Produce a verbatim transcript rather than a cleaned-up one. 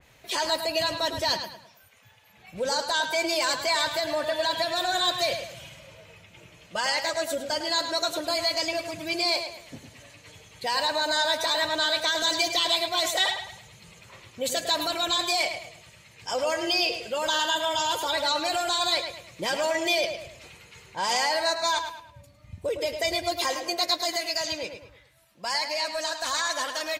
अच्छा लगते ग्राम पंचायत बुलाता आते नहीं, आते आते मोटे बुलाते बराबर आते, बाया का कोई सुनता नहीं, आदमी को सुनता ही नहीं, गली में कुछ भी नहीं। चारा बना रहा चारा बना रहे, कहाँ डाल दिए चारे के पैसे, निश्चित चंबर बना दिए। अब रोड नहीं, रोड आ रहा रोड आ रहा सारे गांव में रोड आ रहा है, यहाँ रोड नहीं आया रे बापा, कोई देखता ही नहीं, कोई खाली नहीं करता इधर के गली में। बाया गया बोला तो हाँ घर का